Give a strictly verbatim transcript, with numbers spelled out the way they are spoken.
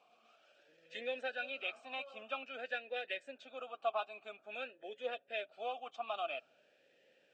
김 검사장이 넥슨의 김정주 회장과 넥슨 측으로부터 받은 금품은 모두 합해 구억 오천만 원에